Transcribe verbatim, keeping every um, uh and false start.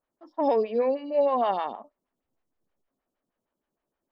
好幽默啊！